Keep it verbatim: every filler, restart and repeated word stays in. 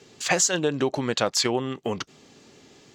fesselnden Dokumentationen und